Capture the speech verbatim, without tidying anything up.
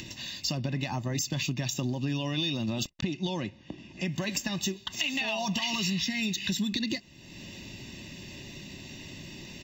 So I better get our very special guest, the lovely Laurie Leland. And I just repeat, Laurie, it breaks down to four dollars and change because we're going to get...